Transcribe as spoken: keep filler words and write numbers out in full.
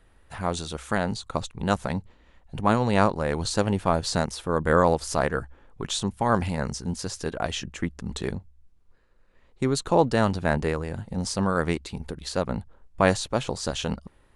The houses of friends cost me nothing, and my only outlay was seventy-five cents for a barrel of cider, which some farm hands insisted I should treat them to. He was called down to Vandalia in the summer of eighteen thirty-seven by a special session